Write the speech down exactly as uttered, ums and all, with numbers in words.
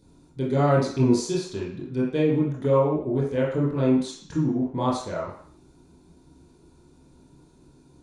The guards insisted that they would go with their complaints to Moscow.